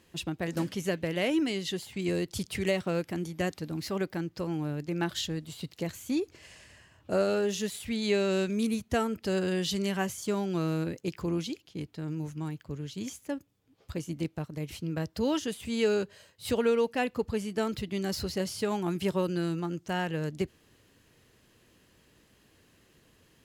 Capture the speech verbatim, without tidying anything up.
Je m'appelle donc Isabelle Heim et je suis euh, titulaire euh, candidate donc, sur le canton euh, des Marches du Sud-Quercy. Euh, je suis euh, militante euh, Génération euh, Écologie, qui est un mouvement écologiste présidé par Delphine Batho. Je suis euh, sur le local coprésidente d'une association environnementale dé-